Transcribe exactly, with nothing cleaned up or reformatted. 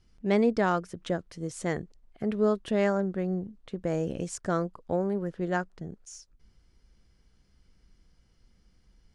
Many dogs object to this scent, and will trail and bring to bay a skunk only with reluctance.